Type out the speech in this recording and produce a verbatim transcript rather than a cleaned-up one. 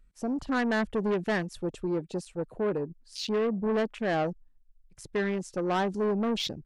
Sometime after the events which we have just recorded, Sieur Boulatruelle experienced a lively emotion.